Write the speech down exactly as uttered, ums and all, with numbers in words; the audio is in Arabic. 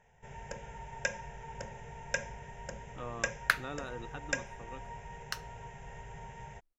اه لا لا لحد ما اتفرجت.